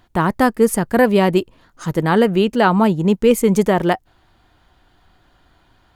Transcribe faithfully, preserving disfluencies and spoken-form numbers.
தாத்தாக்கு சக்கரை வியாதி, அதனால வீட்ல அம்மா இனிப்பே செஞ்சு தரல.